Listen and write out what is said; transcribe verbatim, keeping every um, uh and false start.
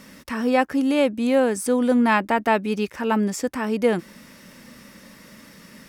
थाहैयाखैले बियो जौ लोंना दादा बिरि खालामनोसो थाहैदों.